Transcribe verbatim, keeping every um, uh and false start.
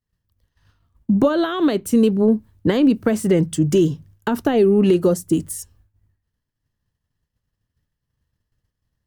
Bola Ahmed Tinubu na im be president today after he rule Lagos State.